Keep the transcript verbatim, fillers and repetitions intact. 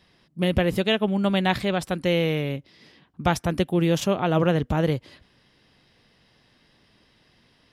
me pareció que era como un homenaje bastante, bastante curioso a la obra del padre.